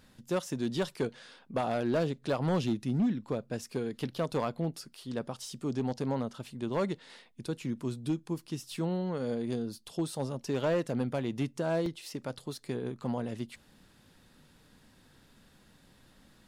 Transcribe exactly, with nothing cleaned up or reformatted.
c'est de dire que bah là j'ai, clairement j'ai été nul quoi, parce que quelqu'un te raconte qu'il a participé au démantèlement d'un trafic de drogue et toi tu lui poses deux pauvres questions euh, trop sans intérêt, t'as même pas les détails, tu sais pas trop ce que comment elle a vécu.